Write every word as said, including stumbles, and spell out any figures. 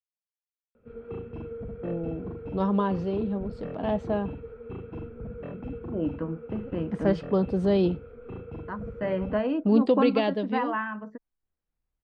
no armazém, já vou separar essa, Perfeito, perfeito. essas plantas aí. Tá certo. Aí, Muito quando você obrigada, estiver viu? lá, você